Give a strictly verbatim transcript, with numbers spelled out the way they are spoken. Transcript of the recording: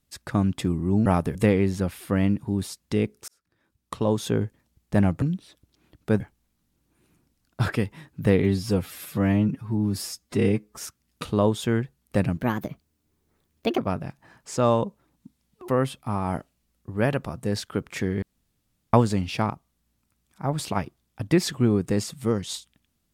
come to ruin. Rather, there is a friend who sticks closer than a brother. But okay, there is a friend who sticks closer than a brother. Think about that. So first I read about this scripture, I was in shock. I was like, I disagree with this verse.